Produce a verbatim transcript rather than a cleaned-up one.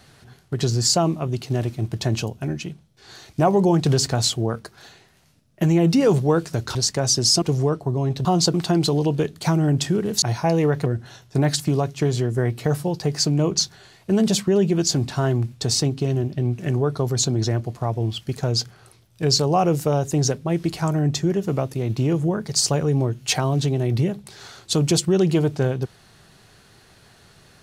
which is the sum of the kinetic and potential energy. Now we're going to discuss work. And the idea of work that we discuss is some of work we're going to concept sometimes a little bit counterintuitive. I highly recommend the next few lectures you're very careful, take some notes, and then just really give it some time to sink in and, and, and work over some example problems, because there's a lot of uh, things that might be counterintuitive about the idea of work. It's slightly more challenging an idea. So just really give it the, the